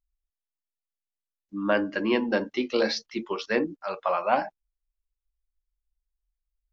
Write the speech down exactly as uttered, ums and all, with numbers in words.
Mantenien d'antic les tipus dent al paladar.